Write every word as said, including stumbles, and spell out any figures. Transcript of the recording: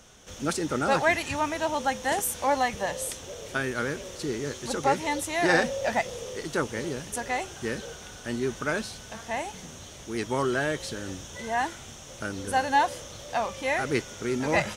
No siento nada. But where do you want me to hold like this or like this? I, a ver, sí, yeah, it's With okay. both hands here? Yeah. Or? Okay. It's okay, yeah. It's okay? Yeah. And you press. Okay. With both legs and... Yeah? And, Is that uh, enough? Oh, here? A bit, three more. Okay.